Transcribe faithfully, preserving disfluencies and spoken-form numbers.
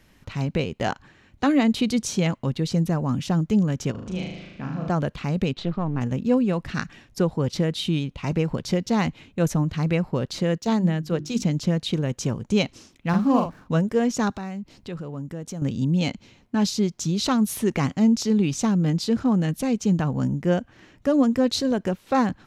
台北的。当然去之前我就先在网上订了酒店，然后到了台北之后买了悠游卡，坐火车去台北火车站，又从台北火车站呢坐计程车去了酒店，然后文哥下班就和文哥见了一面，那是继上次感恩之旅厦门之后呢再见到文哥，跟文哥吃了个饭，